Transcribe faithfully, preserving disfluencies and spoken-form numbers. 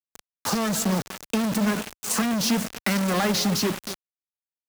personal, intimate friendship and relationship